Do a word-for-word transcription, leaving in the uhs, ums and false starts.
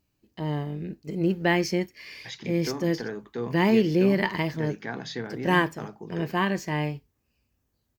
um, er niet bij zit, is dat wij leren eigenlijk te praten. Maar mijn vader zei,